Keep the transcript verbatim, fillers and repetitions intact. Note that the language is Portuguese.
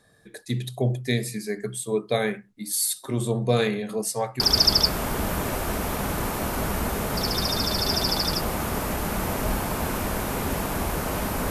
que tipo de competências é que a pessoa tem e se cruzam bem em relação àquilo.